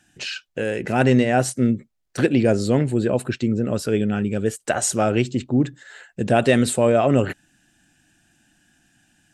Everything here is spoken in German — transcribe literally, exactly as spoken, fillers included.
äh, gerade in der ersten Drittligasaison, wo sie aufgestiegen sind aus der Regionalliga West, das war richtig gut. Da hat der M S V ja auch noch